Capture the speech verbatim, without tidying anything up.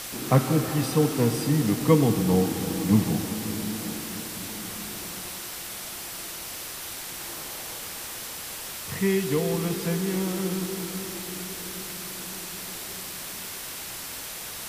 accomplissant ainsi le commandement nouveau. Prions le Seigneur.